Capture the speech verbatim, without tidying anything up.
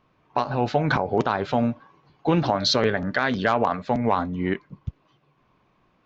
八號風球好大風，觀塘瑞寧街依家橫風橫雨